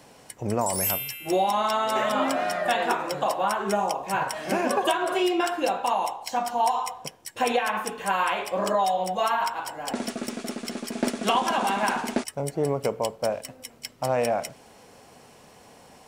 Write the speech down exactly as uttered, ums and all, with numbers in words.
ผมหล่อไหมครับว้าวแฟนคลับจะตอบว่าหล่อค่ะจ้ำจี้มะเขือเปราะเฉพาะพยางค์สุดท้ายร้องว่าอะไรร้องกันออกมาค่ะจ้ำจี้มะเขือเปราะแปะอะไรอ่ะ